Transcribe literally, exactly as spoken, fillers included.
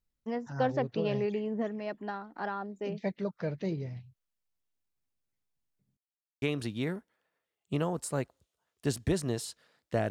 Business हाँ कर वो तो सकती है है। लेडीज घर में अपना आराम से। इनफैक्ट लोग करते ही है। games a year, you know, it's like this business that